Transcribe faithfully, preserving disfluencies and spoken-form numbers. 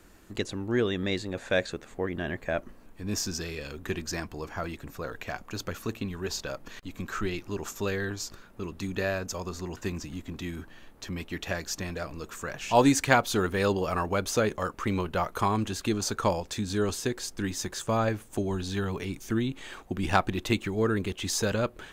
Get some really amazing effects with the forty-niner cap. And this is a, a good example of how you can flare a cap. Just by flicking your wrist up, you can create little flares, little doodads, all those little things that you can do to make your tag stand out and look fresh. All these caps are available on our website, art primo dot com. Just give us a call, two oh six, three six five, four oh eight three. We'll be happy to take your order and get you set up.